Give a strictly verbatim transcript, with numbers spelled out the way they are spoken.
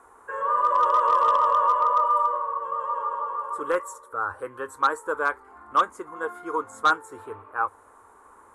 Zuletzt war Händels Meisterwerk neunzehnhundertvierundzwanzig in Erfurt